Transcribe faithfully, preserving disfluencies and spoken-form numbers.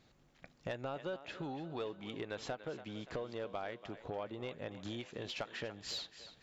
Another two will be in a separate vehicle nearby to coordinate and give instructions.